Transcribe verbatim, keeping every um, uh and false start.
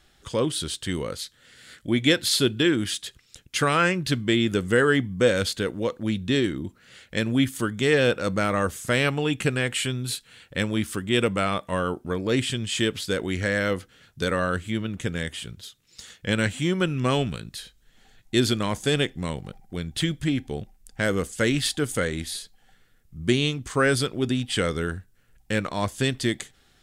closest to us. We get seduced trying to be the very best at what we do, and we forget about our family connections, and we forget about our relationships that we have that are human connections. And a human moment is an authentic moment when two people have a face-to-face, being present with each other, and authentic